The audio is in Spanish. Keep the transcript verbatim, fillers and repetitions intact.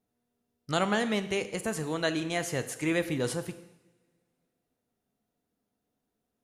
Normalmente, esta segunda línea se adscribe filosóficamente